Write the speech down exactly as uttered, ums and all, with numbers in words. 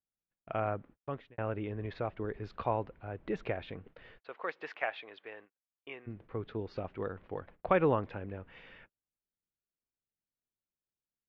uh, functionality in the new software is called uh, disk caching. So of course disk caching has been in Pro Tools software for quite a long time now.